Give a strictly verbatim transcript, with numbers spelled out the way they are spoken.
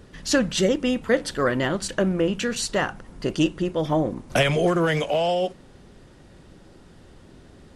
So J B. Pritzker announced a major step to keep people home. I am ordering all